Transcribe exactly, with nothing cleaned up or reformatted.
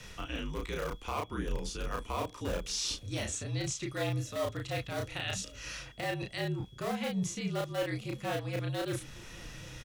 and look at our pop reels and our pop clips. Yes, and Instagram as well. Protect our past. And and go ahead and see Love Letter Cape Cod. We have another